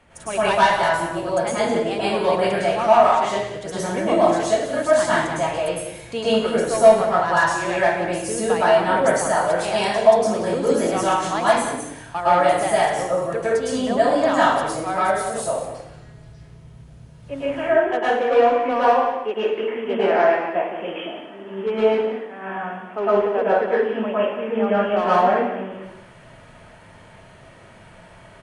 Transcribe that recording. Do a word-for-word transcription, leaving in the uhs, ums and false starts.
twenty-five thousand people attended the annual Labor Day car auction, which is under new ownership for the first time in decades. Dean Cruz sold the park last year after being sued by a number of sellers and ultimately losing his auction license. R N says over thirteen million dollars in cars were sold. In terms of the sales results, it exceeded our expectations. We did um, post about thirteen point three million dollars